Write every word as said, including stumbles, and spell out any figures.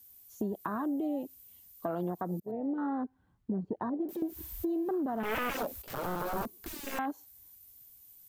si ade. Kalau nyokap gue mah masih aja tuh nyimpen barang kayak